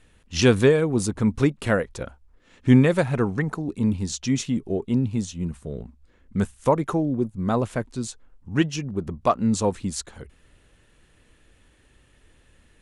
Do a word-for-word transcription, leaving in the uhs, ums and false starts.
Javert was a complete character, who never had a wrinkle in his duty or in his uniform, methodical with malefactors, rigid with the buttons of his coat.